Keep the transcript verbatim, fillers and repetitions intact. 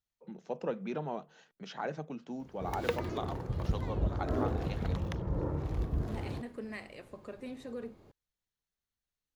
فترة كبيرة ما مش عارف اكل توت ولا عارف اطلع ابقى شجر ولا عارف اعمل اي حاجة من دي. لا احنا كنا فكرتني بشجرة